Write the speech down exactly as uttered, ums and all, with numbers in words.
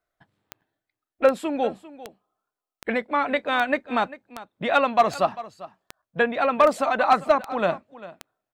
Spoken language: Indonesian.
Dan sungguh nikmat, nikmat, nikmat di alam barzah. Dan di alam barzah ada azab pula.